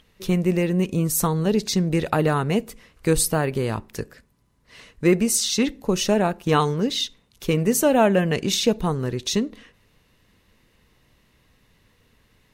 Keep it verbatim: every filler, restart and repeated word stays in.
kendilerini insanlar için bir alamet, gösterge yaptık. Ve biz şirk koşarak yanlış, kendi zararlarına iş yapanlar için